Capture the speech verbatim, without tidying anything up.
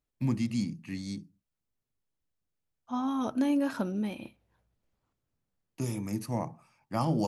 目的地之一。哦，那应该很美。对，没错儿然后我